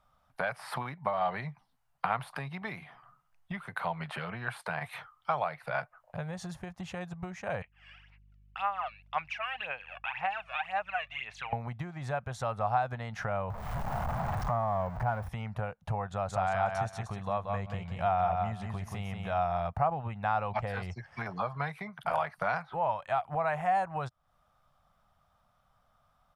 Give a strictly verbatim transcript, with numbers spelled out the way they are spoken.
That's sweet, Bobby. I'm Stinky B. You can call me Jody or Stank. I like that. And this is Fifty Shades of Boucher. Um, I'm trying to. I have. I have an idea. So when we do these episodes, I'll have an intro, um, kind of themed to, towards us. I, I artistically love, love making, making uh, musically, musically themed. themed uh, probably not okay. Artistically love making. I like that. Well, uh, what I had was.